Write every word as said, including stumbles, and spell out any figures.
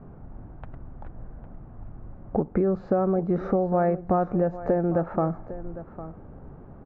Купил самый дешевый iPad для стендоффа.